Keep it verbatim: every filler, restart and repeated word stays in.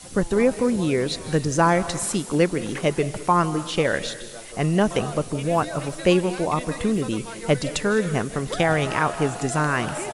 For three or four years, the desire to seek liberty had been fondly cherished, and nothing but the want of a favorable opportunity had deterred him from carrying out his designs.